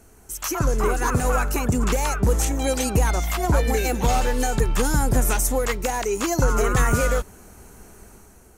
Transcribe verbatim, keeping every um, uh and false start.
Killing it. But I know I can't do that, but you really gotta feel it. I went and bought another gun, cause I swear to God it healing it. And I hit her